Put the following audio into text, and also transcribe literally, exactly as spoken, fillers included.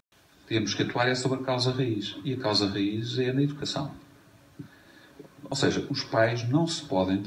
Temos que atuar é sobre a causa-raiz. E a causa-raiz é na educação. Ou seja, os pais não se podem